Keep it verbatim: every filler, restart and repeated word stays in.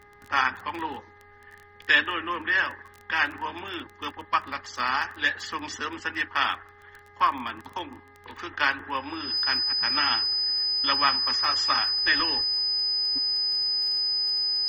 ฐานของโลกแต่โดยรวมแล้วการร่วมมือเพื่อปกปักรักษาและส่งเสริมสันติภาพความมั่นคงก็คือการร่วมมือการพัฒนาระหว่างประชาชาติในโลก